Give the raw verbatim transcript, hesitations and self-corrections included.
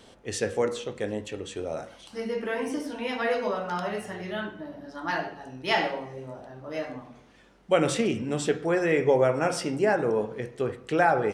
ese esfuerzo que han hecho los ciudadanos. Desde Provincias Unidas varios gobernadores salieron a llamar al, al diálogo, digo, al gobierno. Bueno, sí, no se puede gobernar sin diálogo, esto es clave.